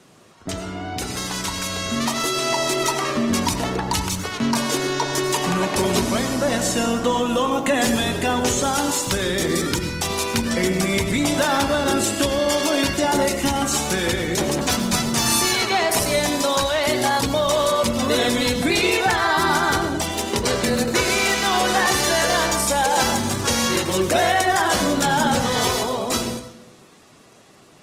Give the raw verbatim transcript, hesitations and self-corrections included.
No comprendes el dolor que me causaste. En mi vida verás todo y te alejaste. Sigue siendo el amor de mi vida. He perdido la esperanza de volver a tu lado.